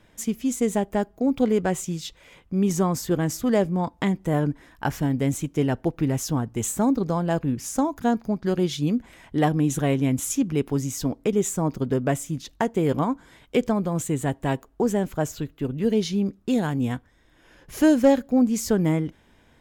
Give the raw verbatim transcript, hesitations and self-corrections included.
intensifie ses attaques contre les Bassidj, misant sur un soulèvement interne afin d'inciter la population à descendre dans la rue sans crainte contre le régime. L'armée israélienne cible les positions et les centres de Bassidj à Téhéran, étendant ses attaques aux infrastructures du régime iranien. Feu vert conditionnel.